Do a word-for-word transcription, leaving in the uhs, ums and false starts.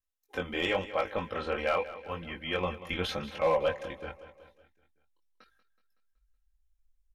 També hi ha un parc empresarial on hi havia l'antiga central elèctrica.